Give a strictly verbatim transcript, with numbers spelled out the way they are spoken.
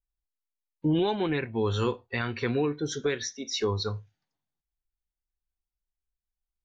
Un uomo nervoso e anche molto superstizioso.